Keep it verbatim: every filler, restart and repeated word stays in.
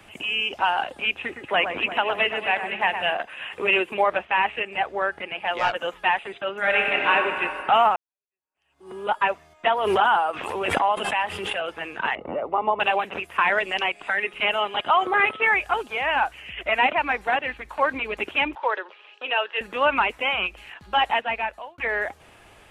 E, uh, e like E Television back when they had the when it was more of a fashion network and they had a yeah. lot of those fashion shows running, and I would just oh, I fell in love with all the fashion shows. And I, one moment I wanted to be Tyra, and then I turned a channel and like, oh, Mariah Carey, oh yeah, and I'd have my brothers record me with a camcorder, you know, just doing my thing. But as I got older,